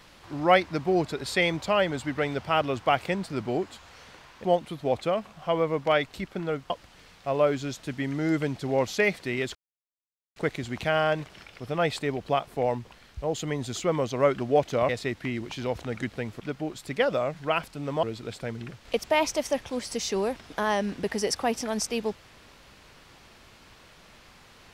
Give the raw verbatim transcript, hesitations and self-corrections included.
right the boat at the same time as we bring the paddlers back into the boat. Swamped with water, however, by keeping them up allows us to be moving towards safety as quick as we can with a nice stable platform. It also means the swimmers are out the water ASAP, which is often a good thing for the boats together, rafting them up at this time of year. It's best if they're close to shore um, because it's quite an unstable